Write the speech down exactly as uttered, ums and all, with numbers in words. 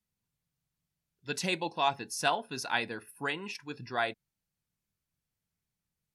The tablecloth itself is either fringed with dried